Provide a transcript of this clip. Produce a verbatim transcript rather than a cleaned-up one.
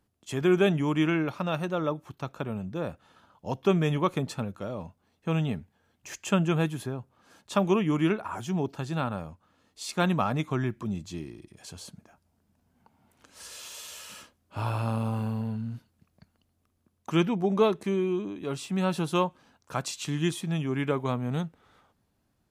제대로 된 요리를 하나 해달라고 부탁하려는데 어떤 메뉴가 괜찮을까요? 현우님, 추천 좀 해주세요. 참고로 요리를 아주 못하진 않아요. 시간이 많이 걸릴 뿐이지 하셨습니다. 아, 그래도 뭔가 그 열심히 하셔서 같이 즐길 수 있는 요리라고 하면은